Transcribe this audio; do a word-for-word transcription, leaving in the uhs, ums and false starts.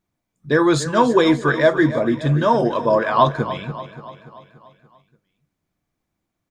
There was no way for everybody to know about alchemy.